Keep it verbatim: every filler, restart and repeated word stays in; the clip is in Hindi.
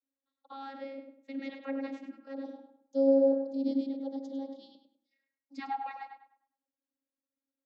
और फिर मैंने पढ़ना शुरू करा तो धीरे धीरे पता चला कि जब आप पढ़ना